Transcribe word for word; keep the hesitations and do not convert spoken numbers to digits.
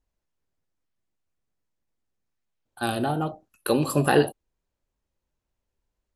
À, nó nó cũng không phải là